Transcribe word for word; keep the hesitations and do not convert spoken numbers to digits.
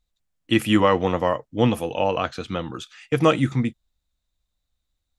if you are one of our wonderful all access members. If not, you can be